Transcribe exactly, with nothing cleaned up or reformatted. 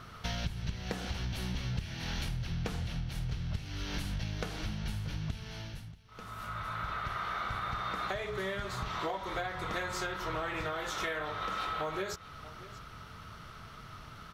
Hey fans, welcome back to Penn Central ninety-nine's channel. On this